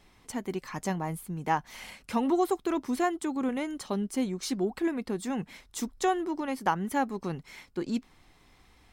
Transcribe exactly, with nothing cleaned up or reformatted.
차들이 가장 많습니다. 경부고속도로 부산 쪽으로는 전체 육십오 킬로미터 중 죽전 부근에서 남사 부근, 또 이